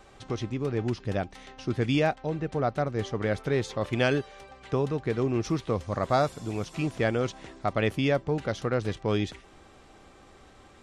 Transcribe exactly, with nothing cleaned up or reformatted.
dispositivo de búsqueda. Sucedía onde pola tarde sobre as tres. Ao final, todo quedou nun susto. O rapaz, dunhos quince anos, aparecía poucas horas despois.